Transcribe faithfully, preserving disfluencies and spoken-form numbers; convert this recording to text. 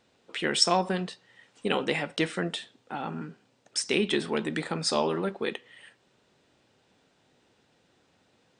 pure solvent. You know, they have different um, stages where they become solid or liquid.